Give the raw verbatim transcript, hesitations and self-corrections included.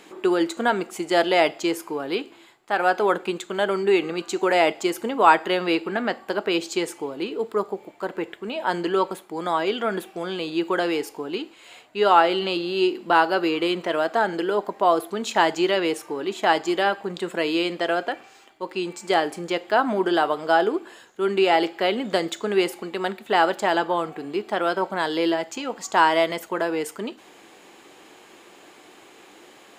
పొట్టు వలుచుకుని ఆ మిక్సీ జార్లో యాడ్ చేసుకోవాలి. తర్వాత ఉడికించుకున్న రెండు ఎండుమిర్చి కూడా యాడ్ చేసుకుని వాటర్ ఏం వేయకుండా మెత్తగా పేస్ట్ చేసుకోవాలి. ఇప్పుడు ఒక కుక్కర్ పెట్టుకుని అందులో ఒక స్పూన్ ఆయిల్, రెండు స్పూన్లు నెయ్యి కూడా వేసుకోవాలి. ఈ ఆయిల్ నెయ్యి బాగా వేడైన తర్వాత అందులో ఒక పావు స్పూన్ షాజీరా వేసుకోవాలి. షాజీరా కొంచెం ఫ్రై అయిన తర్వాత ఒక ఇంచు దాల్చిన చెక్క, మూడు లవంగాలు, రెండు యాలక్కాయలని దంచుకుని వేసుకుంటే మనకి ఫ్లేవర్ చాలా బాగుంటుంది. తర్వాత ఒక నల్ల ఇలాచి, ఒక స్టార్ యానస్ కూడా వేసుకుని